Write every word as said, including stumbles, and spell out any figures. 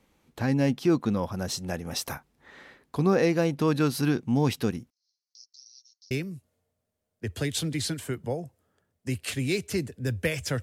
体内記憶のお話になりました。この映画に登場するもう一人、They played some decent football. They created the better